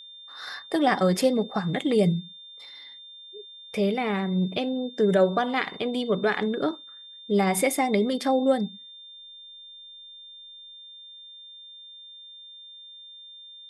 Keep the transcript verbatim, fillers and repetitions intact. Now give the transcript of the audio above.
tức là ở trên một khoảng đất liền. Thế là em từ đầu Quan Lạn em đi một đoạn nữa là sẽ sang đến Minh Châu luôn.